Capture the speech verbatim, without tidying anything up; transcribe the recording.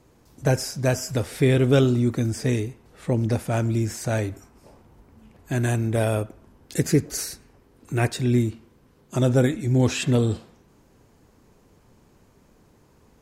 That's, that's the farewell, you can say, from the family's side. And, and uh, it's, it's naturally another emotional